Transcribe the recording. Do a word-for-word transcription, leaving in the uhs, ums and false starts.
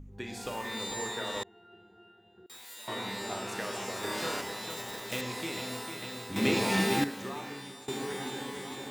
these songs in the workout on uh, Scouts Foundation. And again, maybe you're dropping